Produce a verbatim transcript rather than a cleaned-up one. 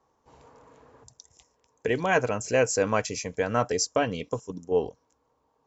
прямая трансляция матча чемпионата испании по футболу